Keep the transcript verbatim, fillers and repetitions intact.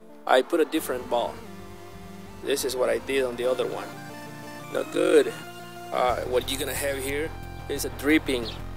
I put a different ball. This is what I did on the other one. Not good. Uh, what you're gonna have here is a dripping